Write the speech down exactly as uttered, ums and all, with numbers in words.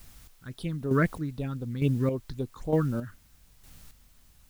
I came directly down the main road to the corner.